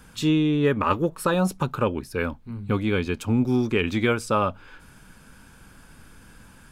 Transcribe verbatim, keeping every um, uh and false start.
지의 마곡 사이언스 파크라고 있어요. 음. 여기가 이제 전국의 엘지 계열사